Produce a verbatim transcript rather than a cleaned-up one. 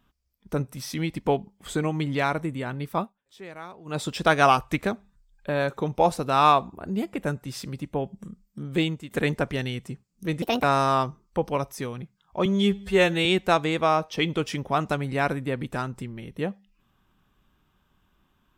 tantissimi, tipo se non miliardi di anni fa, c'era una società galattica eh, composta da neanche tantissimi, tipo venti trenta pianeti, venti trenta popolazioni. Ogni pianeta aveva centocinquanta miliardi di abitanti in media.